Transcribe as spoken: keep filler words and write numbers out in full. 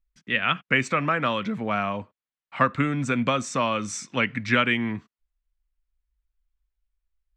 Yeah. Based on my knowledge of WoW, harpoons and buzzsaws, like, jutting